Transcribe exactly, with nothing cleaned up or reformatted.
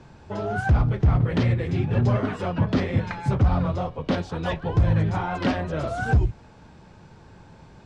Stop and comprehend and heed the words of a pen. Survival of professional poetic Highlander.